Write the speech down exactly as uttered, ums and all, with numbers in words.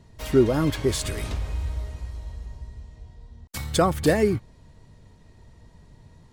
throughout history. Tough day?